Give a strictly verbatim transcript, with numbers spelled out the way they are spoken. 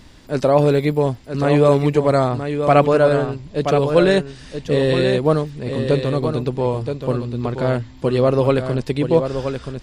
El trabajo del equipo el me ha ayudado mucho para, ayudado para poder mucho haber para, hecho para dos goles. Hecho eh, goles. Bueno, eh, contento, ¿no? Contento, eh, por, contento, por, contento marcar, por, por llevar dos goles con este equipo.